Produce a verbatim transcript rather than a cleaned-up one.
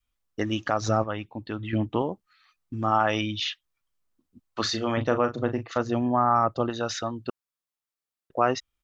ele casava aí com o teu disjuntor, mas possivelmente agora tu vai ter que fazer uma atualização no teu quais